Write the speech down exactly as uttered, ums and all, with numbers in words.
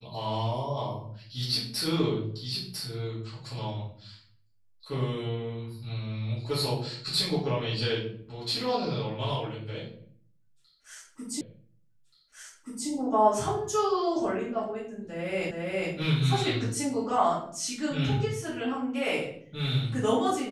아, 이집트, 이집트, 그렇구나. 그, 음, 그래서 그 친구 그러면 이제 뭐 치료하는 데는 얼마나 걸린대? 그, 치, 그 친구가 삼 주 걸린다고 했는데, 네, 사실 그 음, 친구가 지금 음, 음, 토기스를 한 게, 그 음. 넘어진